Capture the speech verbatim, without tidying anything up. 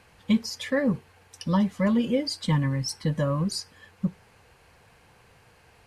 It's true, life really is generous to those who